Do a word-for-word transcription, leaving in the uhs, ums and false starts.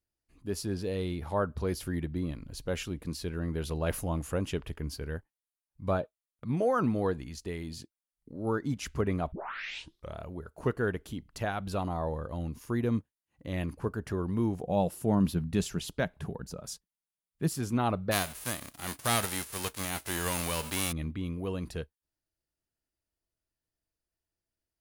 this is a hard place for you to be in, especially considering there's a lifelong friendship to consider. But more and more these days, we're each putting up, uh, we're quicker to keep tabs on our own freedom and quicker to remove all forms of disrespect towards us. This is not a bad thing. I'm proud of you for looking after your own well-being and being willing to